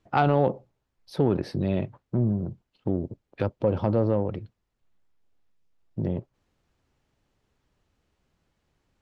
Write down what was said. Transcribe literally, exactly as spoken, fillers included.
あの、そうですね。うん。そう。やっぱり肌触り。ね。